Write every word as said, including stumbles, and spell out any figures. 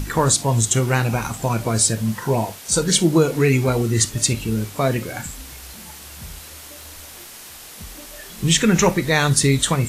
corresponds to around about a five by seven crop. So this will work really well with this particular photograph. I'm just going to drop it down to twenty-five